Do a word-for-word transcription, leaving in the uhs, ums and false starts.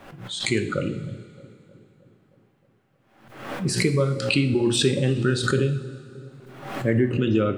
Scale कर लेंगे। इसके बाद कीबोर्ड से एन प्रेस करें, एडिट में जाकर